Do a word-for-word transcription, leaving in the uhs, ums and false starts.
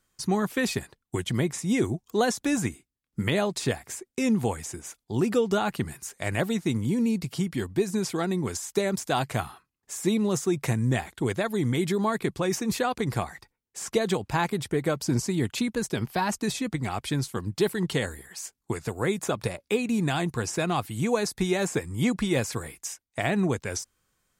more efficient, which makes you less busy. Mail checks, invoices, legal documents, and everything you need to keep your business running with Stamps dot com. Seamlessly connect with every major marketplace and shopping cart. Schedule package pickups and see your cheapest and fastest shipping options from different carriers, with rates up to eighty-nine percent off U S P S and U P S rates. And with this...